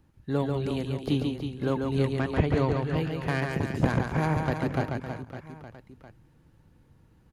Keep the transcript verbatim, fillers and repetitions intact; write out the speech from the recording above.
โรงเรียนจีนโรงเรียนมัธยมให้การศึกษาภาคปฏิบัติ